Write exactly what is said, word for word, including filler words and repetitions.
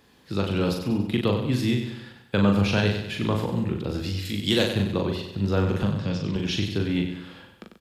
Ich gesagt, das du, geht doch easy, wäre man wahrscheinlich schlimmer verunglückt. Also wie, wie jeder kennt, glaube ich, in seinem Bekanntenkreis irgendeine Geschichte, wie